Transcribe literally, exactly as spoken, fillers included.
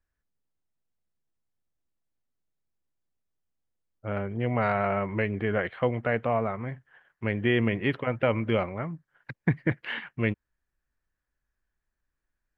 Ờ, nhưng mà mình thì lại không tay to lắm ấy. Mình đi mình ít quan tâm đường lắm. Mình